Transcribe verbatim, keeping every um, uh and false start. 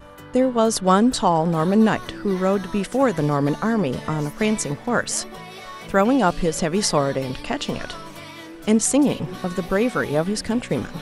There was one tall Norman knight who rode before the Norman army on a prancing horse, throwing up his heavy sword and catching it, and singing of the bravery of his countrymen.